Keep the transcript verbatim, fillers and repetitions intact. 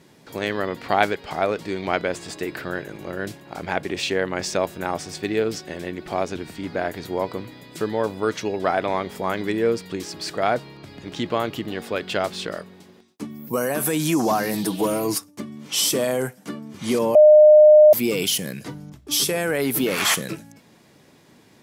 Disclaimer, I'm a private pilot doing my best to stay current and learn. I'm happy to share my self-analysis videos, and any positive feedback is welcome. For more virtual ride-along flying videos, please subscribe and keep on keeping your flight chops sharp. Wherever you are in the world, share your aviation. Share aviation.